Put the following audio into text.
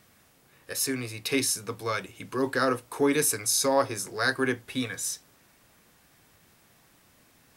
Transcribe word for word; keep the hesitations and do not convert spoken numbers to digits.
As soon as he tasted the blood, he broke out of coitus and saw his lacerative penis.